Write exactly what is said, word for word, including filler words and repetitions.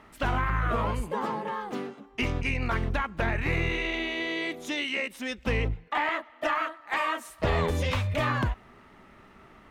старал и иногда дарить ей цветы. Это эстетика.